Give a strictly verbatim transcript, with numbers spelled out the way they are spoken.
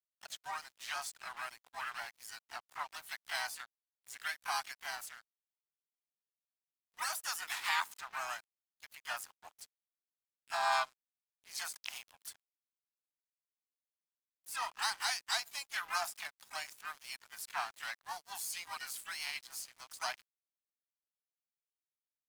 It's more than just a running quarterback. He's a, a prolific passer. He's a great pocket passer. Russ doesn't have to run if he doesn't want to. Um, he's just able to. So I, I, I think that Russ can play through the end of this contract. We'll, we'll see what his free agency looks like.